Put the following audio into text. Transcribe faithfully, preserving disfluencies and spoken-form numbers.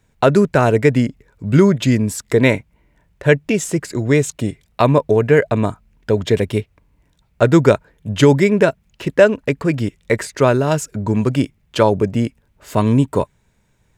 ꯑꯗꯨ ꯇꯥꯔꯒꯗꯤ blue ꯖꯤꯟꯁꯀꯅꯦ thirty six ꯋꯦꯁꯀꯤ ꯑꯃ ꯑꯣꯔꯗꯔ ꯑꯃ ꯇꯧꯖꯔꯒꯦ ꯑꯗꯨꯒ ꯖꯣꯒꯤꯡꯗ ꯈꯤꯇꯪ ꯑꯩꯈꯣꯏꯒꯤ ꯑꯦꯛꯁꯇ꯭ꯔꯥ ꯂꯥꯔꯖꯒꯨꯝꯕꯒꯤ ꯆꯥꯎꯕꯗꯤ ꯐꯪꯅꯤꯀꯣ